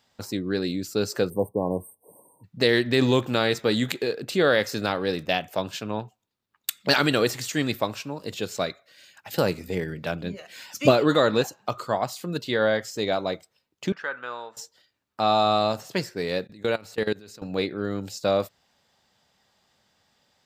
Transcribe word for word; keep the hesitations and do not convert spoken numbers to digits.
honestly really useless because let's be honest, they they look nice, but you uh, T R X is not really that functional. I mean, no, it's extremely functional. It's just like I feel like very redundant. Yeah. But regardless, across from the T R X, they got like two treadmills. Uh, that's basically it. You go downstairs. There's some weight room stuff.